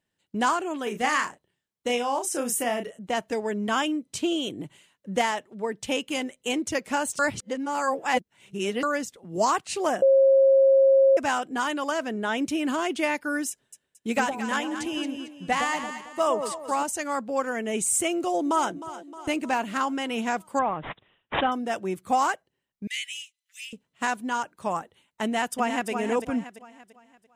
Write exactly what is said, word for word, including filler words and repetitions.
Not only that, they also said that there were nineteen that were taken into custody in our terrorist watch list. About nine eleven, nineteen hijackers. You got nineteen bad folks crossing our border in a single month. Think about how many have crossed. Some that we've caught, many we have not caught. And that's why having an open